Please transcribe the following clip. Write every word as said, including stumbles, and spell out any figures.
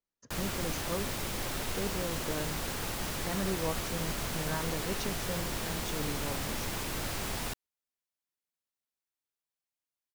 Painful as host, Gabriel Byrne, Emily Watson, Miranda Richardson, and Julie Walters.